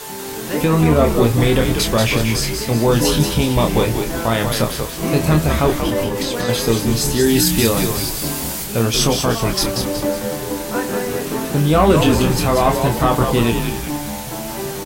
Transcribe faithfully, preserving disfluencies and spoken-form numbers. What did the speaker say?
filling it up with made-up expressions and words he came up with by himself. The attempt to help people express those mysterious feelings that are so hard to explain. The neologisms have often fabricated